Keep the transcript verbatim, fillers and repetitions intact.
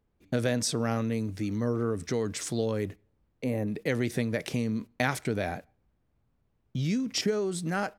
events surrounding the murder of George Floyd and everything that came after that, you chose not